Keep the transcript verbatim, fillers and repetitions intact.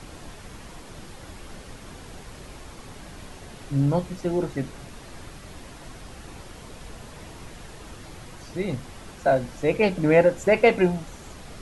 No estoy seguro si... Sí. O sea, sé que el primer, sé que el prim-